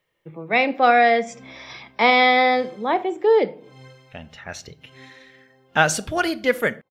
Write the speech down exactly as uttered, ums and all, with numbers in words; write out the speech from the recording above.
beautiful rainforest, and life is good. Fantastic. Uh, support hit different.